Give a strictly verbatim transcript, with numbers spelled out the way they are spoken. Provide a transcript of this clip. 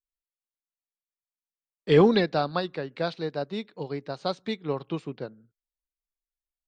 Ehun eta hamaika ikasleetatik hogeita zazpik lortu zuten.